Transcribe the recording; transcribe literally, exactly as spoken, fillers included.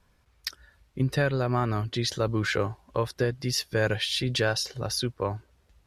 Inter la mano ĝis la buŝo ofte disverŝiĝas la supo.